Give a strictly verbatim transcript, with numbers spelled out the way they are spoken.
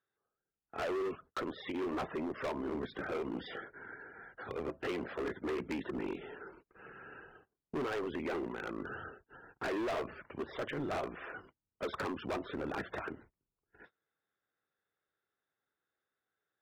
I will conceal nothing from you, Mister Holmes, however painful it may be to me. When I was a young man, I loved with such a love as comes once in a lifetime.